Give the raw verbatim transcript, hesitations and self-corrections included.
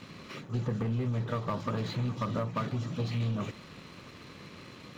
with the Delhi Metro Corporation for the participation in the